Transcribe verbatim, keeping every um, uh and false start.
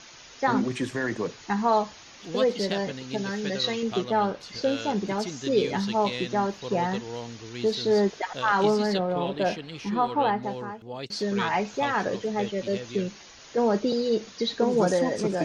这样 which is very good. 然后就会觉得可能你的声音比较声线比较细，然后比较甜，就是讲话温温柔柔的。然后后来才发现是马来西亚的，就还觉得挺跟我第一就是跟我的那个